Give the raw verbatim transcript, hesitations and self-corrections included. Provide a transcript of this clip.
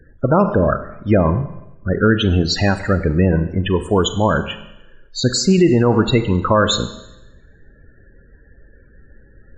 About dark, Young, by urging his half-drunken men into a forced march, succeeded in overtaking Carson.